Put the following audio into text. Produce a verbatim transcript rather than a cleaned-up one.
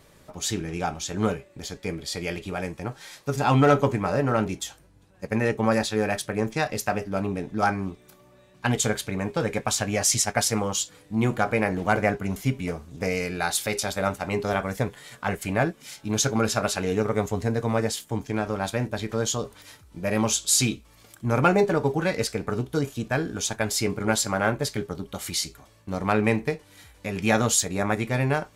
posible, digamos, el nueve de septiembre sería el equivalente, ¿no? Entonces aún no lo han confirmado, ¿eh? No lo han dicho. Depende de cómo haya salido la experiencia. Esta vez lo han, lo han, han hecho el experimento de qué pasaría si sacásemos New Capenna en lugar de al principio de las fechas de lanzamiento de la colección al final, y no sé cómo les habrá salido. Yo creo que en función de cómo hayan funcionado las ventas y todo eso, veremos si... Normalmente lo que ocurre es que el producto digital lo sacan siempre una semana antes que el producto físico. Normalmente el día dos sería Magic Arena